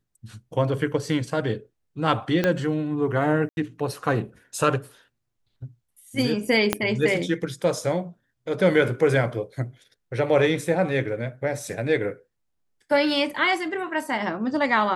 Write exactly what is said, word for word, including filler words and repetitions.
Quando eu fico assim, sabe, na beira de um lugar que posso cair, sabe? Sim, Ne- sei, sei, Nesse sei. tipo de situação, eu tenho medo. Por exemplo, eu já morei em Serra Negra, né? Conhece Serra Negra? Conheço. Ah, eu sempre vou pra Serra. Muito legal lá.